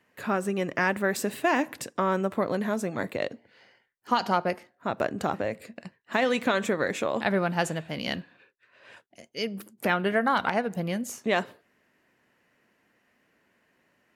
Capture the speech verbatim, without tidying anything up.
causing an adverse effect on the Portland housing market. Hot topic. Hot button topic. Highly controversial. Everyone has an opinion. It, founded or not, I have opinions. Yeah.